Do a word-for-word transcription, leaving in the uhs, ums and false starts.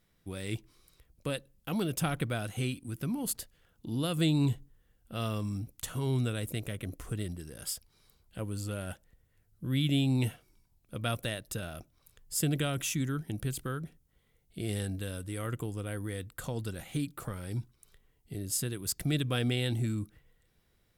way. But I'm going to talk about hate with the most loving um, tone that I think I can put into this. I was uh, reading about that uh, synagogue shooter in Pittsburgh, and uh, the article that I read called it a hate crime, and it said it was committed by a man who